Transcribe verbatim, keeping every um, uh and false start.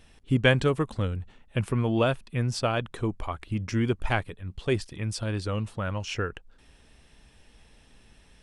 He bent over Clune, and from the left inside coat pocket he drew the packet and placed it inside his own flannel shirt.